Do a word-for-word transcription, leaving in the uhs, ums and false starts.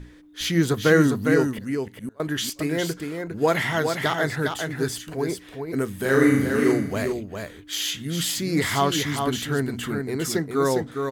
She is a very, is a very real, real. You understand, understand what has what gotten has her gotten to her this point, point in a very, very real way. way. You, you see how she's how been she's turned into an innocent girl, girl